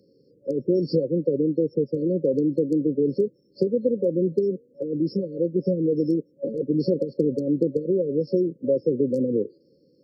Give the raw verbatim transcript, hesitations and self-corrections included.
চলছে, এখন তদন্ত শেষ হয়নি, তদন্ত কিন্তু চলছে। সেক্ষেত্রে তদন্তের বিষয়ে আরো কিছু আমরা যদি পুলিশের কাছ থেকে জানতে পারি অবশ্যই দর্শকদের জানাবো।